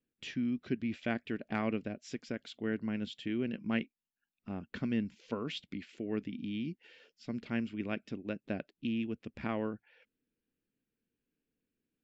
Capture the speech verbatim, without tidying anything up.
two could be factored out of that six x squared minus two, and it might uh, come in first before the e. Sometimes we like to let that e with the power